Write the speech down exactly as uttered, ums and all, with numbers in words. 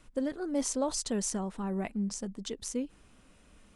"The little miss lost herself, I reckon," said the gypsy.